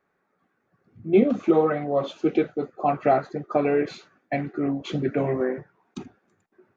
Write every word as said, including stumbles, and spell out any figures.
New flooring was fitted with contrasting colors and grooves in the doorway.